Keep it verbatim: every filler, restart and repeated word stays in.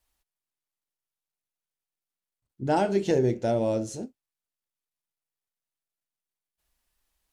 Nerede Kelebekler Vadisi?